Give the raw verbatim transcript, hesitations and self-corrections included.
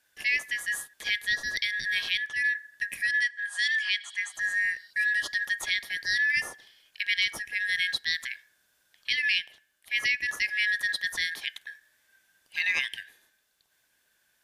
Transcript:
Hostesses tatsächlich in einer Handlung begründeten Sinn hat, dass diese unbestimmte Zeit vergehen muss, aber dazu kommen wir dann später. Hallo Red, versorg uns doch mal mit den speziellen Fakten. Hallo Red.